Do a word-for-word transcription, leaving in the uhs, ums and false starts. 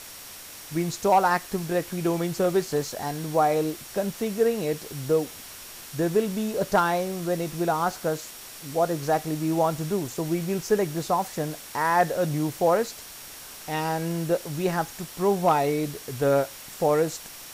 we install Active Directory domain services, and while configuring it, the there will be a time when it will ask us what exactly we want to do. So we will select this option, add a new forest, and we have to provide the forest